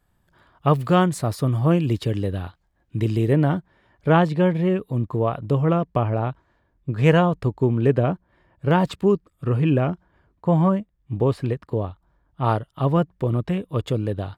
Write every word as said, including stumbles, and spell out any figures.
ᱟᱯᱷᱜᱟᱱ ᱥᱟᱥᱚᱱ ᱦᱚᱸᱭ ᱞᱤᱪᱟᱹᱲ ᱞᱮᱫᱟ, ᱫᱤᱞᱞᱤ ᱨᱮᱱᱟᱜ ᱨᱟᱡᱜᱟᱲ ᱨᱮ ᱩᱱᱠᱩᱣᱟᱜ ᱫᱚᱦᱲᱟ ᱯᱟᱦᱲᱟ ᱜᱷᱮᱨᱟᱣ ᱛᱷᱩᱠᱩᱢ ᱞᱮᱫᱟ, ᱨᱟᱡᱯᱩᱛ ᱨᱳᱦᱤᱞᱞᱟ ᱠᱚᱦᱚᱸᱭ ᱵᱚᱥ ᱞᱮᱫ ᱠᱚᱣᱟ ᱟᱨ ᱟᱣᱟᱫᱷ ᱯᱚᱱᱚᱛ ᱮ ᱚᱪᱚᱞ ᱞᱮᱫᱟ ᱾